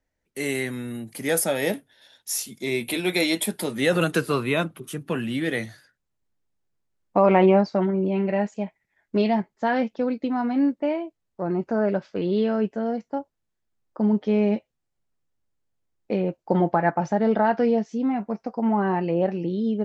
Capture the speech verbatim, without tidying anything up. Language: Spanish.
Em, quería saber si, eh, qué es lo que hay hecho estos días, durante estos días, tus tiempos libres. Hola, yo soy muy bien, gracias. Mira, sabes que últimamente, con esto de los fríos y todo esto, como que, eh, como para pasar el rato y así, me he puesto como a leer libros